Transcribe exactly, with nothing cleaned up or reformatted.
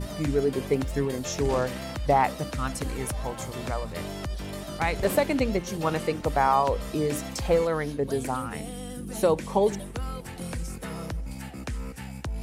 for you really to think through and ensure that the content is culturally relevant, right? The second thing that you want to think about is tailoring the design. So culture